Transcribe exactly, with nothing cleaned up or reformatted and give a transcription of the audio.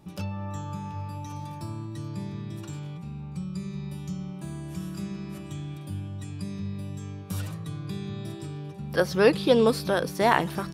Das Wölkchenmuster ist sehr einfach